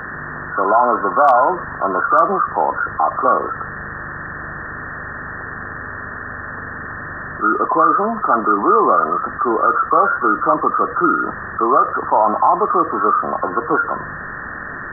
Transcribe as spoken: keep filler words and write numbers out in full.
so long as the valves and the service ports are closed. The equation can be rearranged to express the temperature T direct for an arbitrary position of the piston.